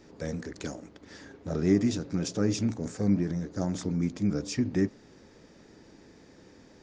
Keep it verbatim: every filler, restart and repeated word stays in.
bank account. Naledi's administration confirmed during a council meeting that should debt